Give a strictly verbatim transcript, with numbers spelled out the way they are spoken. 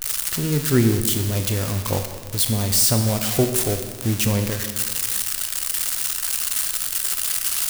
"We agree with you, my dear uncle," was my somewhat hopeful rejoinder.